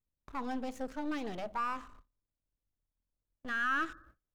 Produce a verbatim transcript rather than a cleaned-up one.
ขอเงินไปซื้อเครื่องใหม่หน่อยได้ปะนะ